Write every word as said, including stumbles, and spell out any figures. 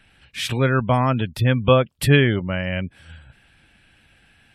Schlitterbahn to Timbuktu, man.